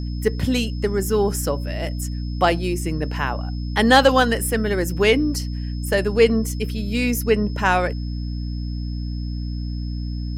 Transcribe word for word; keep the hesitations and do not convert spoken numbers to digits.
deplete the resource of it by using the power. Another one that's similar is wind. So the wind, if you use wind power,